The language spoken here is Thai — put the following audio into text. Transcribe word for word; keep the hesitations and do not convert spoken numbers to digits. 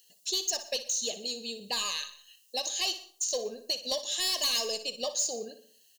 พี่จะไปเขียนรีวิวด่าแล้วให้ศูนย์ติดลบห้าดาวเลยติดลบศูนย์